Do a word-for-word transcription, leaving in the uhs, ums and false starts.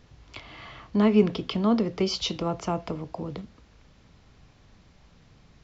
новинки кино две тысячи двадцатого года